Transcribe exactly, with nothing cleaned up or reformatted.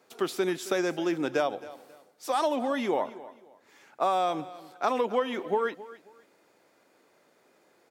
percentage say they believe in the devil. So I don't know where you are. Um, I don't know where you where.